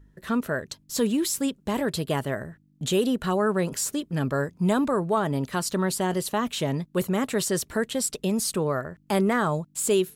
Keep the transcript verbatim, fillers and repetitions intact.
comfort, so you sleep better together. J D Power ranks Sleep Number number one in customer satisfaction with mattresses purchased in-store. And now, save